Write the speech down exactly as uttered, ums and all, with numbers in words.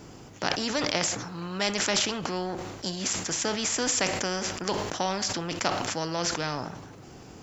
But even as manufacturing growth eased, the services sector looked poised to make up for lost ground